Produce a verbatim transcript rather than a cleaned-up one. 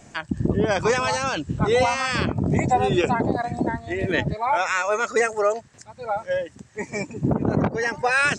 Iya, goyang macam iya. Ini cara saking ngareng nangis. Ini. Ah, memang goyang burung. Satu lah. Kita goyang pas.